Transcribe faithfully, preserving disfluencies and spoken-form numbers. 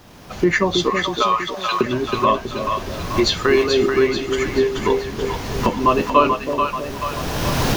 Official social life for new development is freely reproducible, but modifiable.